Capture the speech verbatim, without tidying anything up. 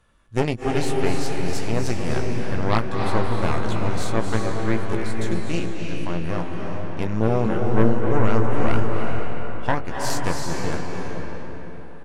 Then he put his face in his hands again and rocked himself about as one suffering a grief that is too deep to find help. In moan and groan around the ground, Hawkins stepped within.